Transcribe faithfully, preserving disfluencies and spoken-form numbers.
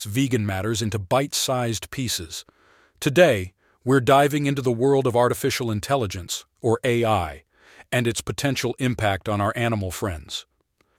vegan matters into bite-sized pieces. Today, we're diving into the world of artificial intelligence, or A I, and its potential impact on our animal friends.